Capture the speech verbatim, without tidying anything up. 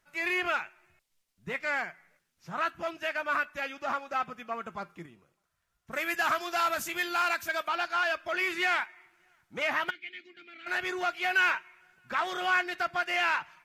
කිරීම දෙක සරත් පොන්සේක මහත්තයා යුද හමුදාපති බවට පත් කිරීම. ත්‍රිවිධ හමුදාව සිවිල් ආරක්ෂක බලකාය පොලිසිය මේ හැම කෙනෙකුටම රණවිරුව කියන ගෞරවාන්විත පදය